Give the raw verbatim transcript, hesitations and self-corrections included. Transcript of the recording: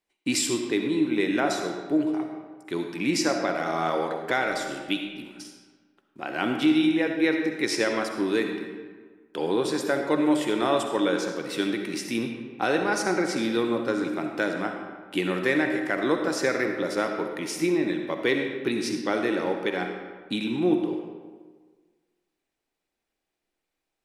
y su temible lazo punja que utiliza para ahorcar a sus víctimas. Madame Giry le advierte que sea más prudente. Todos están conmocionados por la desaparición de Christine. Además han recibido notas del fantasma, quien ordena que Carlota sea reemplazada por Christine en el papel principal de la ópera Il Muto.